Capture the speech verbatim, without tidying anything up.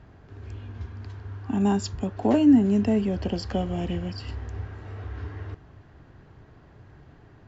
она спокойно не дает разговаривать